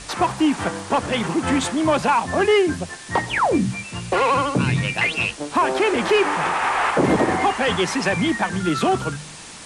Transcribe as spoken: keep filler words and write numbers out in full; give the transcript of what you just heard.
Sportif, Popeye, Brutus, Mimosa, Olive. Ah, j'ai gagné. Ah, quelle équipe! Popeye et ses amis parmi les autres